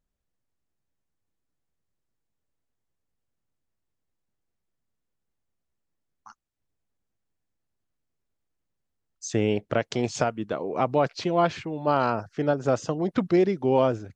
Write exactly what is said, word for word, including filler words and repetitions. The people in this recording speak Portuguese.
Sim, para quem sabe dar. A botinha eu acho uma finalização muito perigosa,